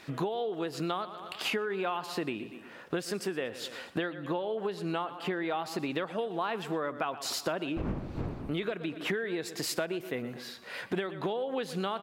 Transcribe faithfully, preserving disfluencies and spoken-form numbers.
goal was not curiosity. Listen to this. Their goal was not curiosity. Their whole lives were about study. And you got to be curious to study things. But their goal was not